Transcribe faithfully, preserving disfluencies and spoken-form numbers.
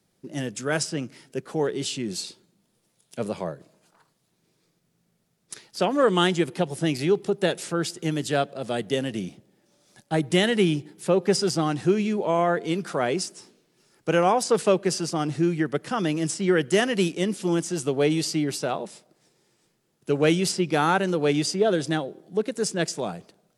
and addressing the core issues of the heart. So I'm going to remind you of a couple things. You'll put that first image up of identity. Identity focuses on who you are in Christ, but it also focuses on who you're becoming. And see, your identity influences the way you see yourself, the way you see God, and the way you see others. Now, look at this next slide.